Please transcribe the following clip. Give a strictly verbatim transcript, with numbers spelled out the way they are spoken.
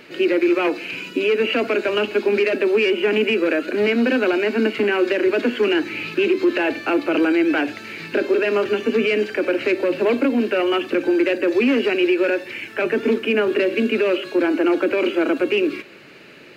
Aquí de Bilbao. I és això perquè el nostre convidat d'avui és Joni Dígoras, membre de la Mesa Nacional d'Herri Batasuna i diputat al Parlament Basc. Recordem als nostres oients que per fer qualsevol pregunta al nostre convidat d'avui, a Joni Dígoras, cal que truquin al tres dos dos, quaranta-nou catorze, repetint